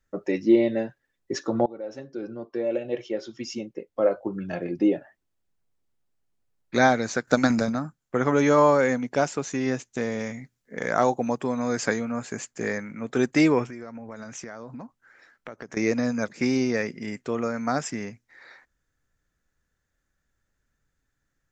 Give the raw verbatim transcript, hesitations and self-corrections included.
no te llena, es como grasa, entonces no te da la energía suficiente para culminar el día. Claro, exactamente, ¿no? Por ejemplo, yo en mi caso sí este, eh, hago como tú, ¿no? Desayunos este, nutritivos, digamos, balanceados, ¿no? Para que te llene de energía y, y todo lo demás. Y